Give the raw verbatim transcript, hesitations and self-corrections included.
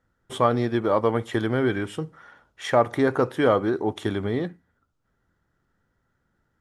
saniyede bir adama kelime veriyorsun. Şarkıya katıyor abi o kelimeyi.